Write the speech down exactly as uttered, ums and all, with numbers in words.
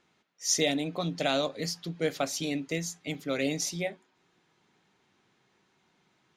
Se han encontrado estupefacientes en Florencia.